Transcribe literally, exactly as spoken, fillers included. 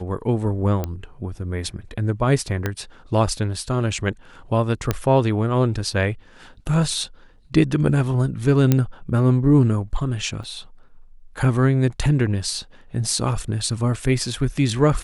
were overwhelmed with amazement, and the bystanders lost in astonishment, while the Trifaldi went on to say, "Thus did the malevolent villain Malambruno punish us, covering the tenderness and softness of our faces with these rough